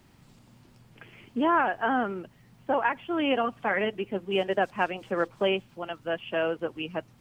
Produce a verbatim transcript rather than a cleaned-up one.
Yeah, um, so actually it all started because we ended up having to replace one of the shows that we had